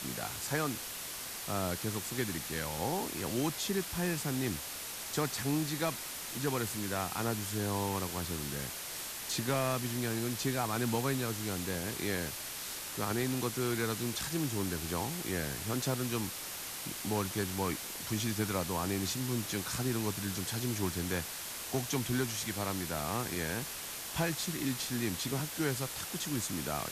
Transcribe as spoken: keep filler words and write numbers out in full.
있습니다. 사연 아, 계속 소개해드릴게요. 오칠팔사 님, 저 장지갑 잊어버렸습니다. 안아주세요 라고 하셨는데, 지갑이 중요한 건 지갑 안에 뭐가 있냐가 중요한데, 예, 그 안에 있는 것들이라도 좀 찾으면 좋은데, 그죠? 예, 현찰은 좀 뭐 이렇게 뭐 분실이 되더라도 안에 있는 신분증, 카드 이런 것들을 좀 찾으면 좋을 텐데 꼭 좀 들려주시기 바랍니다. 예, 팔칠일칠 님, 지금 학교에서 탁구 치고 있습니다.